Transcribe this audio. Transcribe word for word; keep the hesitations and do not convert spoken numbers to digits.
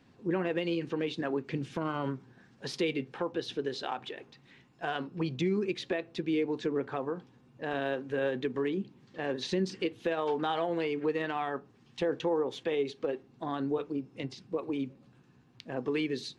We don't have any information that would confirm a stated purpose for this object. Um, we do expect to be able to recover uh, the debris uh, since it fell not only within our territorial space, but on what we what we uh, believe is